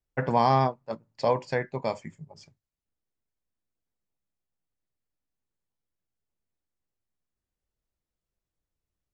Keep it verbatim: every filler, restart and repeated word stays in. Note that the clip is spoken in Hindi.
बट वहाँ साउथ साइड तो काफी फेमस है।